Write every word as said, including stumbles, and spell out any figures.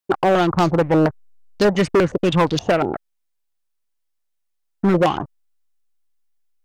are uncomfortable, they're just basically told to shut up. Move on.